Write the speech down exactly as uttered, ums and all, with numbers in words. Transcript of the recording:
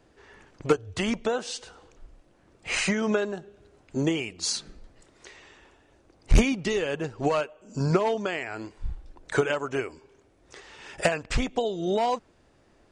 the deepest human needs. He did what no man could ever do. And people loved